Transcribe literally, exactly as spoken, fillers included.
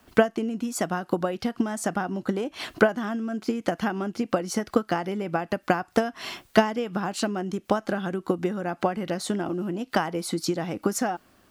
प्रतिनिधि सभाको बैठकमा सभामुखले प्रधानमन्त्री तथा मन्त्री परिषदको कार्यालयबाट प्राप्त कार्यभार सम्बन्धी पत्रहरूको बेहोरा पढेर सुनाउनुहुने कार्यसूची रहेको छ।